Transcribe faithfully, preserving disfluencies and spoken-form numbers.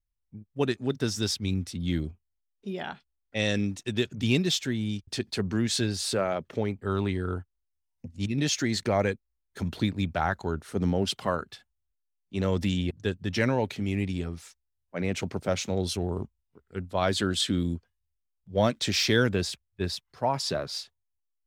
what it, what does this mean to you? Yeah. And the, the industry, to, to Bruce's uh, point earlier, the industry's got it completely backward for the most part. You know, the, the, the general community of financial professionals or advisors who want to share this, this process